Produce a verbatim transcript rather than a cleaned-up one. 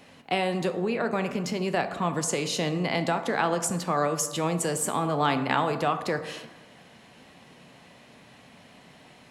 And we are going to continue that conversation. And Doctor Alex Notaros joins us on the line now, a doctor